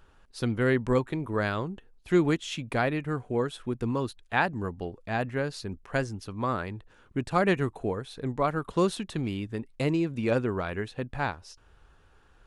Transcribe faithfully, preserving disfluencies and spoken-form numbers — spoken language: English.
some very broken ground, through which she guided her horse with the most admirable address and presence of mind, retarded her course, and brought her closer to me than any of the other riders had passed.